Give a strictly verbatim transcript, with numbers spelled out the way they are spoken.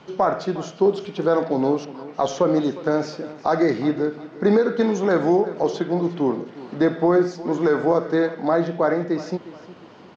partidos todos que tiveram conosco, a sua militância aguerrida, primeiro que nos levou ao segundo turno, depois nos levou a ter mais de quarenta e cinco